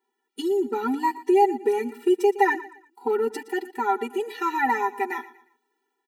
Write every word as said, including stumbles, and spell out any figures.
ᱤᱧ ᱵᱟᱝ ᱞᱟᱹᱠᱛᱤᱭᱟᱱ ᱵᱮᱝᱠ ᱯᱷᱤ ᱪᱮᱛᱟᱱ ᱠᱷᱚᱨᱚᱪ ᱟᱠᱟᱱ ᱠᱟᱹᱣᱰᱤ ᱛᱤᱧ ᱦᱟᱦᱟᱲᱟ ᱟᱠᱟᱱᱟ ᱾